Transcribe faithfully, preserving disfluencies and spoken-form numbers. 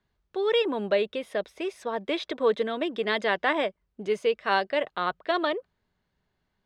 पूरे मुंबई के सबसे स्वादिष्ट भोजनों में गिना जाता है, जिसे खाकर आपका मन